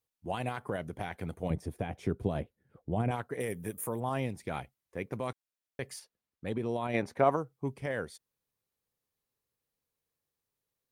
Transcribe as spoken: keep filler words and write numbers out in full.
Why not grab the pack and the points if that's your play? Why not for Lions guy? Take the Bucs six. Maybe the Lions cover. Who cares?